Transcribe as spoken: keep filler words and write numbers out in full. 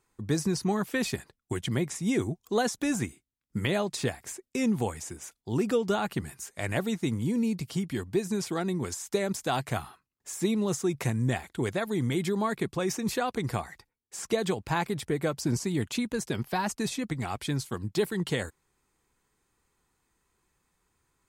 business more efficient, which makes you less busy. Mail checks, invoices, legal documents, and everything you need to keep your business running with Stamps dot com. Seamlessly connect with every major marketplace and shopping cart. Schedule package pickups and see your cheapest and fastest shipping options from different carriers.